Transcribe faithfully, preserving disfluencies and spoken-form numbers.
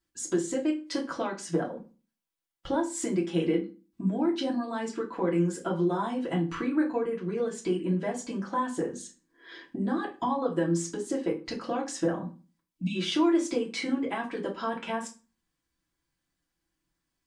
specific to Clarksville, plus syndicated more generalized recordings of live and pre-recorded real estate investing classes, not all of them specific to Clarksville. Be sure to stay tuned after the podcast